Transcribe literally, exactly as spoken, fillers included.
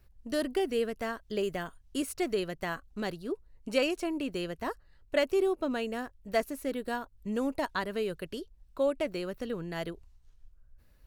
దుర్గ దేవత లేదా ఇష్ట దేవత మరియు జయచండి దేవత ప్రతిరూపమైన దశశరుగా నూట అరవైఒకటి కోట దేవతలు ఉన్నారు.